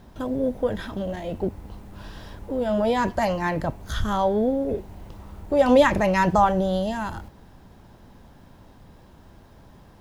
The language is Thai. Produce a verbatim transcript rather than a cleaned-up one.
แล้วกูควรทำไงกูกูยังไม่อยากแต่งงานกับเขากูยังไม่อยากแต่งงานตอนนี้อ่ะ